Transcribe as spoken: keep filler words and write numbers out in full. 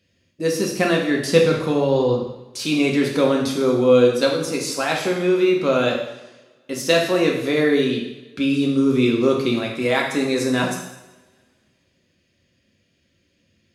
This is kind of your typical teenagers go into a woods. I wouldn't say slasher movie, but it's definitely a very B movie looking. Like the acting isn't as